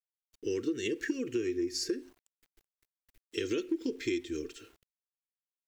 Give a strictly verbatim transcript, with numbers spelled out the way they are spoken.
Orada ne yapıyordu öyleyse? Evrak mı kopya ediyordu?